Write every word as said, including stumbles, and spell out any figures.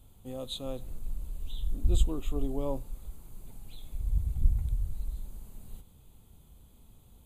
the outside. This works really well.